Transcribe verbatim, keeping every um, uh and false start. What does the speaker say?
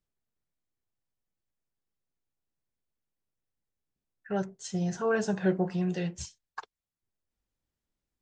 그렇지. 서울에서 별 보기 힘들지.